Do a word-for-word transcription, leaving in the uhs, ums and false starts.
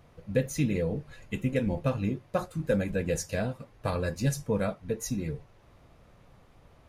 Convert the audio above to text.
Betsileo est également parlé partout à Madagascar par la diaspora betsileo.